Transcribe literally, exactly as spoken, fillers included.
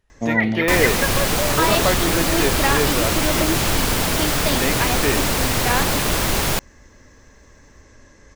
Tem que ter. Toda a partida de defesa. Tem que ter.